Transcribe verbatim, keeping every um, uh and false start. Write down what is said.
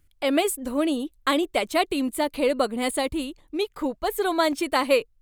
M S. Dhoni आणि त्याच्या टीमचा खेळ बघण्यासाठी मी खूपच रोमांचित आहे.